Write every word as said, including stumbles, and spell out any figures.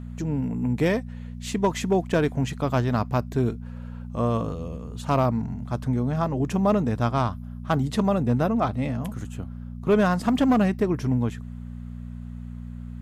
주는 게 십억, 십오억짜리 공시가 가진 아파트 어 사람 같은 경우에 한 오천만 원 내다가 한 이천만 원 낸다는 거 아니에요? 그렇죠. 그러면 한 삼천만 원 혜택을 주는 것이고